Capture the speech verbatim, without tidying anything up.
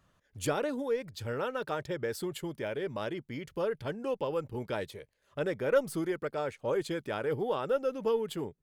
જ્યારે હું એક ઝરણાના કાંઠે બેસું છું ત્યારે મારી પીઠ પર ઠંડો પવન ફૂંકાય છે અને ગરમ સૂર્યપ્રકાશ હોય છે ત્યારે હું આનંદ અનુભવું છું.